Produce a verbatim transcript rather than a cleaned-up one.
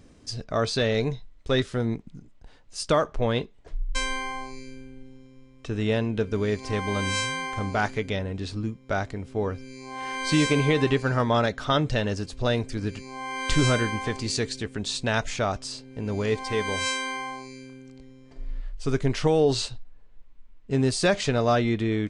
are saying play from start point to the end of the wavetable and come back again and just loop back and forth. So you can hear the different harmonic content as it's playing through the two hundred fifty-six different snapshots in the wavetable. So the controls in this section allow you to